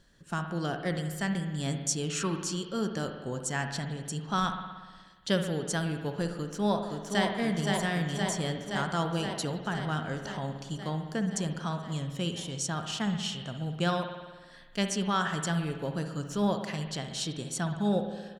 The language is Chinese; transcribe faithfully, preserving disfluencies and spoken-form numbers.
发布了二零三零年结束饥饿的国家战略计划。政府将与国会合作，在二零三二年前达到为九百万儿童提供更健康免费学校膳食的目标。该计划还将与国会合作开展试点项目，